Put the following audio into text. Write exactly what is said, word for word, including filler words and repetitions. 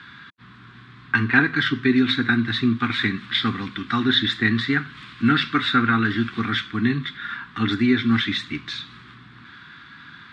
Encara que superi el setanta-cinc per cent sobre el total d'assistència, no es percebrà l'ajut corresponent als dies no assistits.